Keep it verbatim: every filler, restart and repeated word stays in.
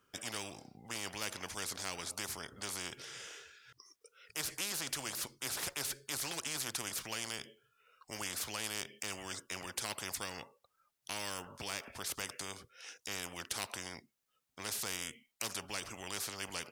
you know, being black in the present, how it's different? Does it? It's easy to it's it's it's a little easier to explain it when we explain it, and we're and we're talking from our black perspective, and we're talking. Let's say other black people are listening. They be like,